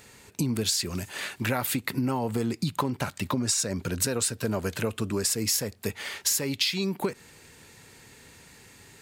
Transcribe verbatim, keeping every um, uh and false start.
in versione graphic novel. I contatti come sempre zero sette nove tre otto due sei sette sei cinque.